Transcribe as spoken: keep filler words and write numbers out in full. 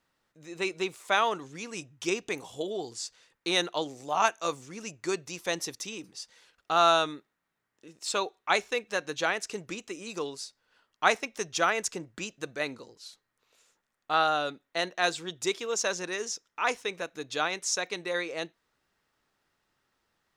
they they've found really gaping holes in a lot of really good defensive teams. Um, so I think that the Giants can beat the Eagles. I think the Giants can beat the Bengals. Um, and as ridiculous as it is, I think that the Giants secondary and